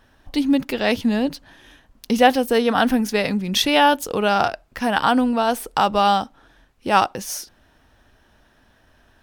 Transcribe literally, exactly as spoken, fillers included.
Nicht mitgerechnet. Ich dachte tatsächlich am Anfang, es wäre irgendwie ein Scherz oder keine Ahnung was, aber ja, es